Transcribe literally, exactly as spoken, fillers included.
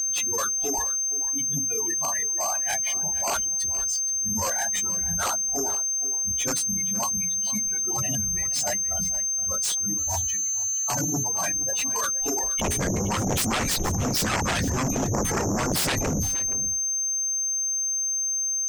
that you are poor, even though if I apply actual logic to us, you are actually not poor. You just need money to keep the gland of excitement, but screw logic. I will believe that you are poor. If anyone tries to please out my phone even for one second,